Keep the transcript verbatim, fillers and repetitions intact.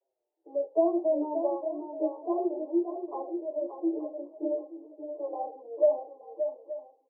Le père demanda de quelle vie a-t-il reçu l'officier sur la vie.